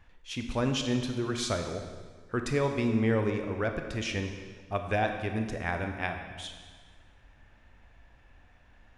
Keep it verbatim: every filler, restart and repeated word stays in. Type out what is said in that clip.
She plunged into the recital, her tale being merely a repetition of that given to Adam Adams.